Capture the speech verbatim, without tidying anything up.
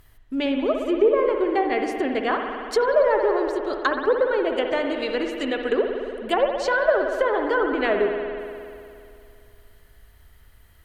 మేము శిథిలాల గుండా నడుస్తుండగా చోళ రాజవంశపు అద్భుతమైన గతాన్ని వివరిస్తున్నప్పుడు గైడ్ చాలా ఉత్సాహంగా ఉండినాడు.